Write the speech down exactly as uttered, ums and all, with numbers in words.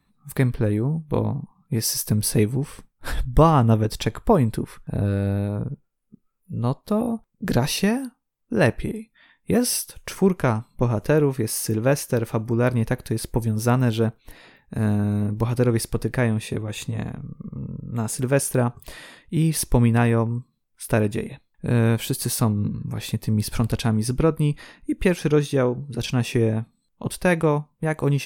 w gameplayu, bo jest system save'ów, ba, nawet checkpointów, e, no to gra się lepiej. Jest czwórka bohaterów, jest Sylwester, fabularnie tak to jest powiązane, że e, bohaterowie spotykają się właśnie na Sylwestra i wspominają stare dzieje. E, wszyscy są właśnie tymi sprzątaczami zbrodni i pierwszy rozdział zaczyna się od tego, jak oni